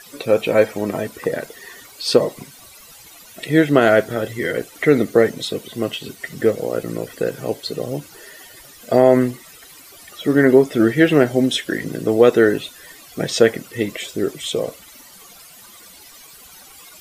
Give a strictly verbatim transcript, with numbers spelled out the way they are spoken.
touch iPhone, iPad. So, here's my iPod here. I turned the brightness up as much as it could go. I don't know if that helps at all. Um, so we're going to go through. Here's my home screen, and the weather is my second page through. So